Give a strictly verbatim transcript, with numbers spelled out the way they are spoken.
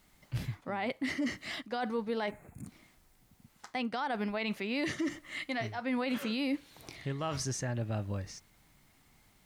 right? God will be like, thank God I've been waiting for you. you know, I've been waiting for you. He loves the sound of our voice.